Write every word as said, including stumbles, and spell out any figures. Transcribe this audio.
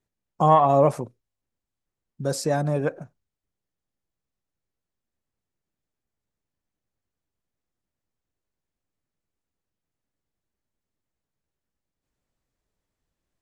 اه اعرفه. بس يعني غ...